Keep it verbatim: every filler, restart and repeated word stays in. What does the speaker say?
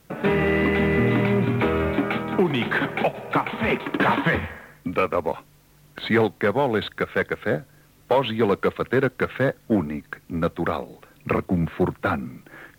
Únic o cafè, cafè. De debò. Si el que vol és cafè, cafè, posi a la cafetera cafè únic, natural, reconfortant,